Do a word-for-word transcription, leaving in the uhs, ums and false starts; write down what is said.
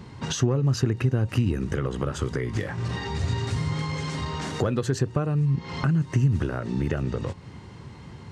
Su alma se le queda aquí entre los brazos de ella. Cuando se separan, Ana tiembla mirándolo.